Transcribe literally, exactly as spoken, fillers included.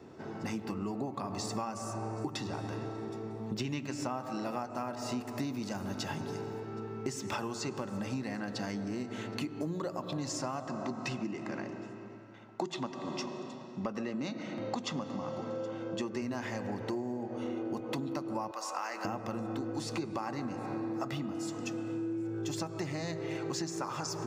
नहीं तो लोगों का विश्वास उठ जाता है। जीने के साथ लगातार सीखते भी जाना चाहिए। इस भरोसे पर नहीं रहना चाहिए कि उम्र अपने साथ बुद्धि भी लेकर आएगी। कुछ मत पूछो, बदले में कुछ मत मांगो। जो देना है वो दो, वो तुम तक वापस आएगा, परंतु उसके बारे में अभी मत सोचो। जो सत्य है उसे साहस